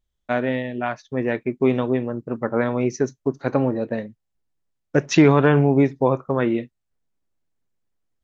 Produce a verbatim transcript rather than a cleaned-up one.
आ रहे हैं, लास्ट में जाके कोई ना कोई मंत्र पढ़ रहे हैं, वहीं से सब कुछ खत्म हो जाता है। अच्छी हॉरर मूवीज बहुत कम आई है।